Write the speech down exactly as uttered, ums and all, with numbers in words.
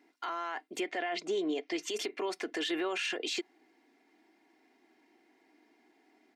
о деторождении. То есть если просто ты живешь...